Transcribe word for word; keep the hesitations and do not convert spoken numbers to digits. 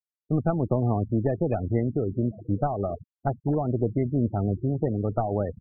那么川普总统其实在这两天就已经提到了，他希望这个边境墙的经费能够到位，